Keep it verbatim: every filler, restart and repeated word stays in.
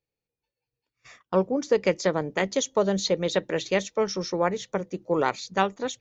Alguns d'aquests avantatges poden ser més apreciats pels usuaris particulars; d'altres,